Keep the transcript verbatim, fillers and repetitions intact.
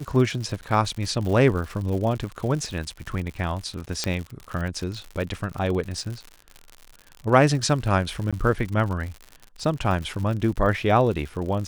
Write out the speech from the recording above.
Conclusions have cost me some labor from the want of coincidence between accounts of the same occurrences by different eyewitnesses, arising sometimes from imperfect memory, sometimes from undue partiality for one